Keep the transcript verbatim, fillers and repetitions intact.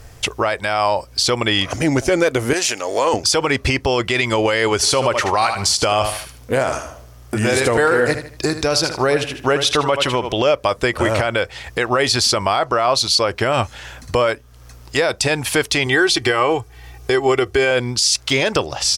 right now. So many. I mean, within that division alone, so many people getting away with so, so much, much rotten stuff. stuff. Yeah. That it, very, it, it doesn't reg- register much of a blip. I think we uh, kind of, it raises some eyebrows. It's like, oh, but yeah, ten, fifteen years ago, it would have been scandalous